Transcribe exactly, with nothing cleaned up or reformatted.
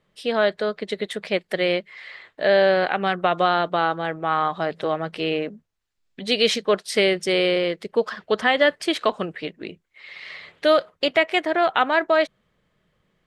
কি হয়তো কিছু কিছু ক্ষেত্রে আহ, আমার বাবা বা আমার মা হয়তো আমাকে জিজ্ঞেস করছে যে তুই কোখা- কোথায় যাচ্ছিস, কখন ফিরবি। তো এটাকে ধরো আমার বয়স